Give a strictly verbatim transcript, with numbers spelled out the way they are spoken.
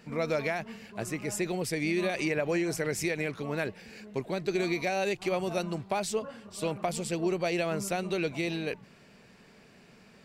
Un rato acá, así que sé cómo se vibra y el apoyo que se recibe a nivel comunal. Por cuanto creo que cada vez que vamos dando un paso, son pasos seguros para ir avanzando en lo que es el...